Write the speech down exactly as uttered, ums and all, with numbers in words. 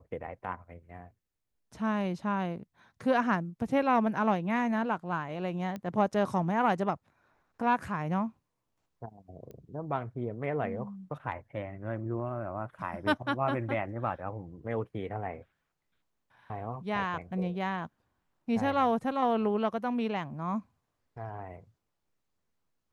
เสียดายตังค์อะไรเงี้ยใช่ใช่คืออาหารประเทศเรามันอร่อยง่ายนะหลากหลายอะไรเงี้ยแต่พอเจอของไม่อร่อยจะแบบกล้าขายเนาะใช่แล้วบางทีไม่อร่อยก็อืมก็ขายแพงด้วยไม่รู้ว่าแบบว่าขายเป็นเพราะว่าเป็นแบรนด์หรือเปล่าแต่ว่าผมไม่โอเคเท่าไหร่ขายก็ขายแพยากอันงเกินเนี้ยยากนี่ถ้าเราใช่ครับถ้าเรารู้เราก็ต้องมีแหล่งเนาะใช่